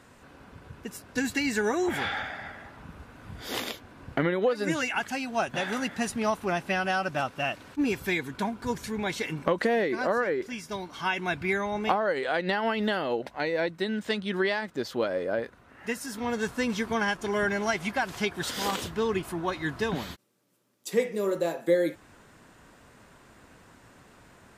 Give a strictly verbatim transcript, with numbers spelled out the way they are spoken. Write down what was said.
It's those days are over. I mean, it wasn't that really. I'll tell you what. That really pissed me off when I found out about that. Do me a favor. Don't go through my shit. And okay. All right. Please don't hide my beer on me. All right. I now I know. I I didn't think you'd react this way. I. This is one of the things you're going to have to learn in life. You got to take responsibility for what you're doing. Take note of that very.